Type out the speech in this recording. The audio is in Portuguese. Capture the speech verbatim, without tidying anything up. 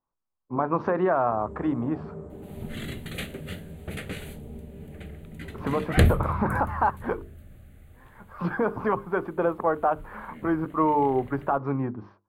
Mas não seria crime isso? Se você se, tra... se você se transportasse para os Estados Unidos.